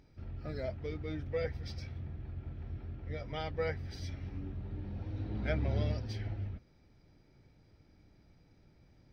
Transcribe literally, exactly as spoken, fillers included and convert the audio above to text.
I got Boo Boo's breakfast. I got my breakfast and my lunch.